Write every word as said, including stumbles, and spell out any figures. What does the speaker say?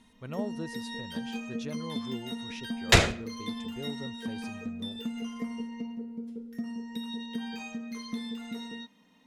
When all this is finished, the general rule for shipyards will be to build them facing the north.